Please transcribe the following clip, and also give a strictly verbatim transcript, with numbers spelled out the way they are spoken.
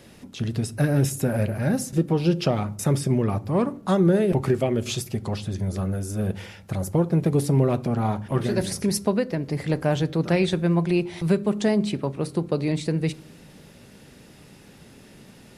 czyli to jest E S C R S, wypożycza sam symulator, a my pokrywamy wszystkie koszty związane z transportem tego symulatora. Przede wszystkim z pobytem tych lekarzy tutaj, tak, żeby mogli wypoczęci po prostu podjąć ten wysiłek.